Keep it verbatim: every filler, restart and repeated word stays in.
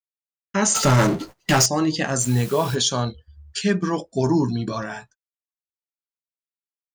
هستند کسانی که از نگاهشان کبر و غرور میبارد.